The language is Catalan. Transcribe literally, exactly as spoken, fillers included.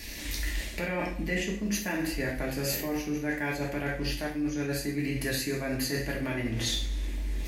Però deixo constància que els esforços de casa per acostar-nos a la civilització van ser permanents.